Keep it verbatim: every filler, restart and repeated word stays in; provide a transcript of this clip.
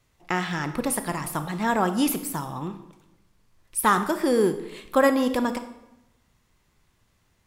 อาหารพุทธศักราชสองพันห้าร้อยยี่สิบสอง สามก็คือกรณีกรรมการ